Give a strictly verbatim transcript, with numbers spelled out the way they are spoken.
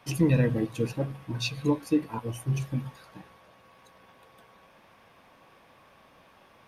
Дэлхийн яриаг баяжуулахад маш их нууцыг агуулсан чухал утгатай.